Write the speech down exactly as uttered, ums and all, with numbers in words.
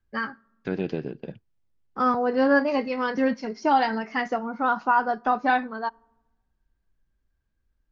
那对对对对对。嗯，我觉得那个地方就是挺漂亮的，看小红书上发的照片儿什么的。